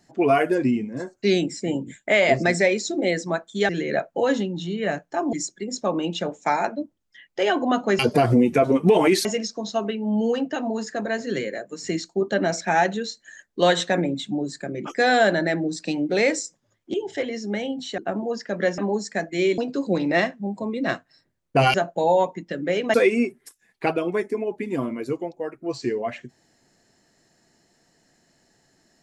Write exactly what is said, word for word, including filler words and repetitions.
popular dali, né? Sim, sim. É, mas é isso mesmo. Aqui a brasileira, hoje em dia, tá muito, principalmente é o fado. Tem alguma coisa... Ah, tá ruim, tá bom. Bom, isso... Mas eles consomem muita música brasileira. Você escuta nas rádios, logicamente, música americana, né? Música em inglês. E, infelizmente, a música brasileira, a música dele, é muito ruim, né? Vamos combinar. Tá. Música pop também, mas... Isso aí, cada um vai ter uma opinião, mas eu concordo com você. Eu acho que